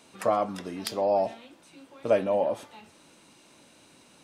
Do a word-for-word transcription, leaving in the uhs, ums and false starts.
problem with these at all that I know of.